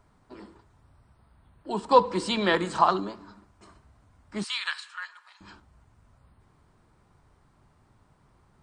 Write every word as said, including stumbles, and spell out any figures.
उसको किसी marriage hall में, किसी रेस्टोरेंट